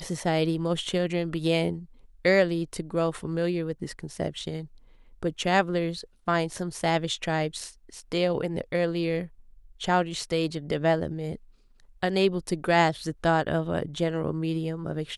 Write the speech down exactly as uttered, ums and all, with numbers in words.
society, most children begin early to grow familiar with this conception, but travelers find some savage tribes still in the earlier childish stage of development, unable to grasp the thought of a general medium of expression.